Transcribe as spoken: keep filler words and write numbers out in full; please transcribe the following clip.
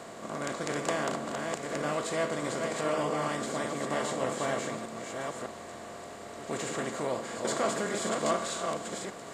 I'm going to click it again. And now what's happening is that the parallel lines flanking your bicycle are flashing, which is pretty cool. This costs thirty-six bucks.